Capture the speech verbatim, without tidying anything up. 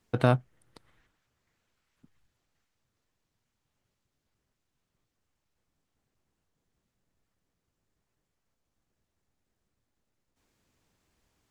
था।